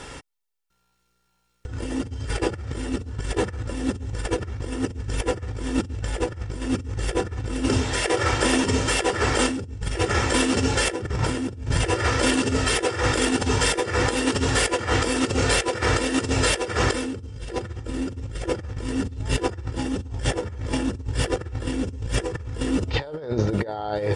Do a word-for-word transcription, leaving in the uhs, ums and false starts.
Kevin's the guy